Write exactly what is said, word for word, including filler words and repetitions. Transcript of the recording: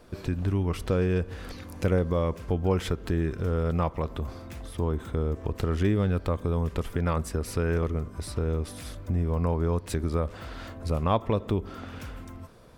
Drugo što je, treba poboljšati naplatu svojih potraživanja, tako da unutar financija se, se osniva novi odsjek za, za naplatu.